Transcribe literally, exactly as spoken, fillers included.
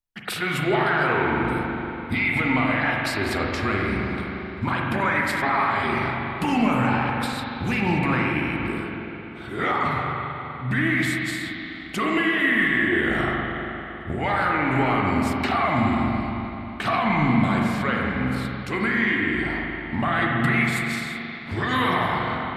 Axe is wild. Even my axes are trained. My blades fly. Boomer axe, wing blade. Ah, beasts, to me. Wild ones, come. Come, my friends, to me. My beasts. Ah.